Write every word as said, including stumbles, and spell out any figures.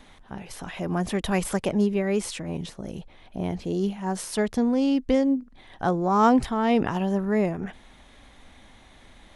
I saw him once or twice look at me very strangely, and he has certainly been a long time out of the room.